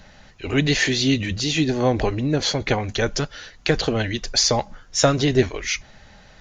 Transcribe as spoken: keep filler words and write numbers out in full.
Rue des Fusiliers du dix-huit novembre mille neuf cent quarante-quatre, quatre-vingt-huit, cent Saint-Dié-des-Vosges